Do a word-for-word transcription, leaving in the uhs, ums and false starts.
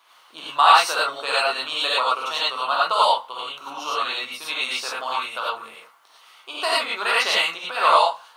il Meister Bucherà del millequattrocentonovantotto, incluso nelle edizioni dei Sermoni di Tauleo. In tempi più recenti, però,